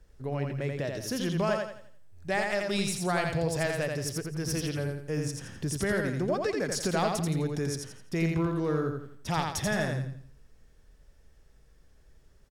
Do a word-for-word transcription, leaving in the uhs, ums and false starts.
going to make that decision, but that at least Ryan Poles has that dis- decision as disparity. The one thing that stood out to me with this Dane Brugler top ten